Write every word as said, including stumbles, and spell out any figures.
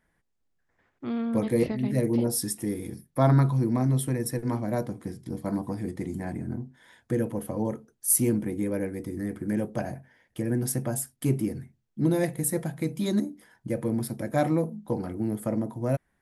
Mm, Porque obviamente excelente. algunos este, fármacos de humanos suelen ser más baratos que los fármacos de veterinario, ¿no? Pero por favor, siempre llevar al veterinario primero para que al menos sepas qué tiene. Una vez que sepas qué tiene, ya podemos atacarlo con algunos fármacos baratos